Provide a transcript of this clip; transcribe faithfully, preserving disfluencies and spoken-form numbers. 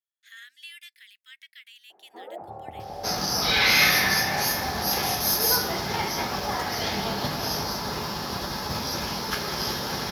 ഹാംലിയുടെ കളിപ്പാട്ടക്കടയിലേക്ക് നടക്കുമ്പോഴേ